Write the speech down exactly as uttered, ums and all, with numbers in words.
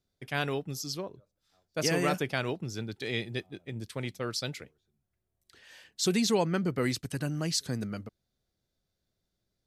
the can opens as well. That's yeah, how yeah. Wrath of the Can opens in the, in the in the twenty-third century. So these are all member berries, but they're a nice kind of member.